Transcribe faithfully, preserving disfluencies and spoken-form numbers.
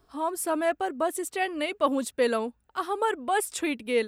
हम समय पर bus stand नहि पहुँचि पयलहुँ आ हमर बस छूटि गेल।